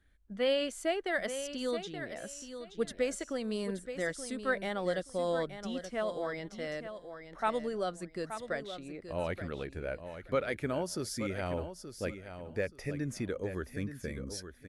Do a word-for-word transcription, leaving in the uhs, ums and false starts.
They say they're a steal genius, which basically means they're super analytical, detail-oriented, probably loves a good spreadsheet. Oh, I can relate to that. But I can also see how, like, that tendency to overthink things